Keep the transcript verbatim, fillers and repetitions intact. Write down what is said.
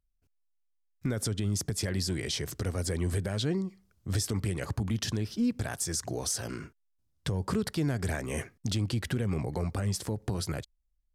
Na co dzień specjalizuje się w prowadzeniu wydarzeń, wystąpieniach publicznych i pracy z głosem. To krótkie nagranie, dzięki któremu mogą Państwo poznać